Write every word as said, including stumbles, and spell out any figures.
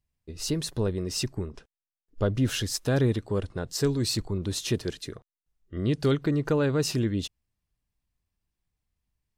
семь с половиной секунд, побивший старый рекорд на целую секунду с четвертью. Не только Николай Васильевич